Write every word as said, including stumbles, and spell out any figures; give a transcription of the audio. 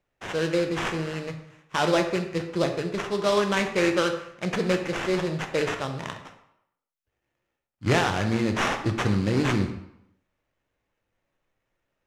survey the scene. How do I think this, do I think this will go in my favor? And to make decisions based on that. Yeah, I mean, it's, it's an amazing